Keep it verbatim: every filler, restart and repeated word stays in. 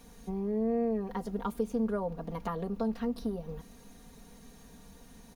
อืมอาจจะเป็นออฟฟิศซินโดรมกับเป็นอาการเริ่มต้นข้างเคียง